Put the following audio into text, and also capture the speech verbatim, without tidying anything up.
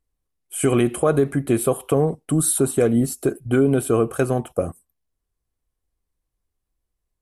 Sur les trois députés sortants, tous socialistes, deux ne se représentent pas.